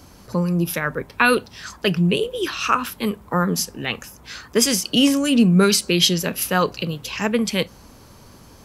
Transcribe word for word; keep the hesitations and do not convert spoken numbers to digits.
pulling the fabric out like maybe half an arm's length. This is easily the most spacious I've felt in a cabin tent.